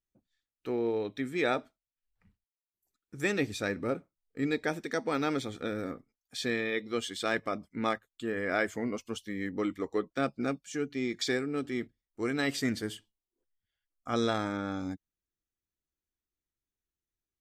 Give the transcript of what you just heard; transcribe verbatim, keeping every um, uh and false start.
το τι βι app δεν έχει sidebar. Είναι κάθεται κάπου ανάμεσα ε, σε εκδόσεις iPad, Mac και iPhone ως προς την πολυπλοκότητα, από την άποψη ότι ξέρουν ότι μπορεί να έχει σύνσες, αλλά